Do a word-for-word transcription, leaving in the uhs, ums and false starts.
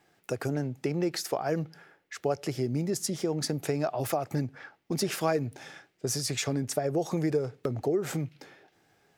Da können demnächst vor allem sportliche Mindestsicherungsempfänger aufatmen und sich freuen, dass sie sich schon in zwei Wochen wieder beim Golfen